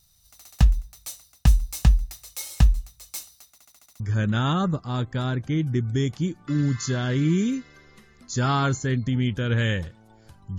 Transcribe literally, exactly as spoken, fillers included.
घनाभ आकार के डिब्बे की ऊंचाई चार सेंटीमीटर है,